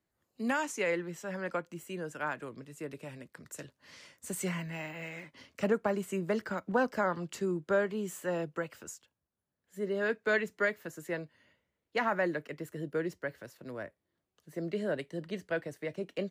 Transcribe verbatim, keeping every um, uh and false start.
Nå, siger Elvis, så han vil godt lige sige noget til radioen, men det siger, det kan han ikke komme til. Så siger han, øh, kan du ikke bare lige sige, welcome, welcome to Birdie's uh, Breakfast. Så siger det er jo ikke Birdie's Breakfast, så siger han, jeg har valgt, at det skal hedde Birdie's Breakfast fra nu af. Så siger han, det hedder det ikke, det hedder Birgittes brevkasse, for jeg kan ikke